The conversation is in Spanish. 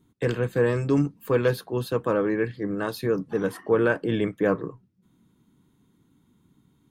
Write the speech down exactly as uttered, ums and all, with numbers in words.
El referéndum fue la excusa para abrir el gimnasio de la escuela y limpiarlo.